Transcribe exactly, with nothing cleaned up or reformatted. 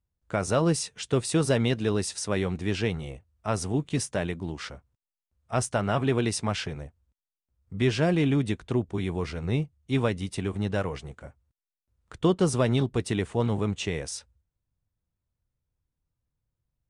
Казалось, что все замедлилось в своем движении, а звуки стали глуше. Останавливались машины. Бежали люди к трупу его жены и водителю внедорожника. Кто-то звонил по телефону в эм че эс.